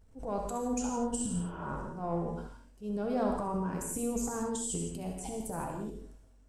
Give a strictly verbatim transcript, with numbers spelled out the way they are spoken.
經過東涌船行路，見到有個賣燒番薯嘅車仔。